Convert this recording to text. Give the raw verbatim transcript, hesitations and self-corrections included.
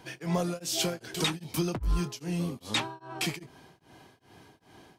In my last track, don't you pull up in your dreams. Kick it.